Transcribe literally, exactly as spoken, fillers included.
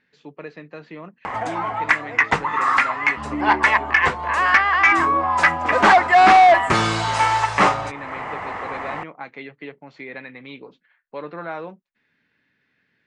su presentación y genuinamente se retiraron daño genuinamente pues, por el daño a aquellos que ellos consideran enemigos. Por otro lado,